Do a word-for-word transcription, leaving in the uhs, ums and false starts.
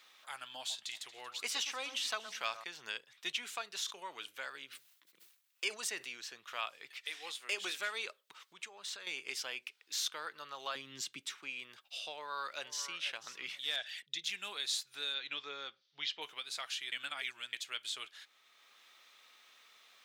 animosity towards. It's a strange soundtrack, isn't it? Did you find the score was very? It was idiosyncratic. It was very. It was very. Would you all say it's like skirting on the lines between horror and horror sea shanty? And, yeah. Did you notice the? You know the. We spoke about this actually in an Iron Rater episode.